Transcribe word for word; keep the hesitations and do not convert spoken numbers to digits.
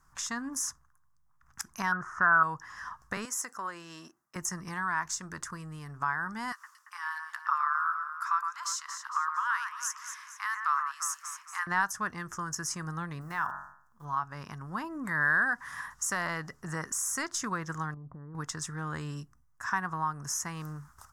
actions. And so basically, it's an interaction between the environment and our cognition, our minds and bodies. And that's what influences human learning. Now, LaVey and Wenger said that situated learning theory, which is really kind of along the same